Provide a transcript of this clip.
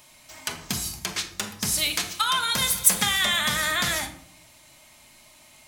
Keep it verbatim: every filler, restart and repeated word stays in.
See, all of this time